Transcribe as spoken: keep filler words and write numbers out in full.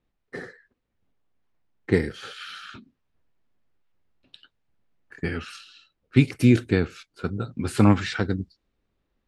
كاف. كاف. في كتير كاف تصدق، بس انا مفيش حاجه دي.